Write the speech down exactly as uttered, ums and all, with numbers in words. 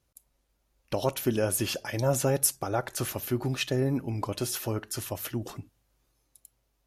Dort will er sich einerseits Balak zur Verfügung stellen, um Gottes Volk zu verfluchen.